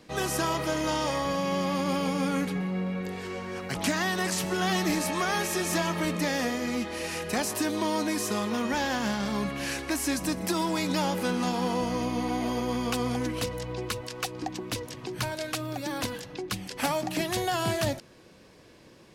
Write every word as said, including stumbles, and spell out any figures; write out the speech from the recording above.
Of the Lord, I can't explain his mercies every day. Testimonies all around. This is the doing of the Lord. Hallelujah. How can I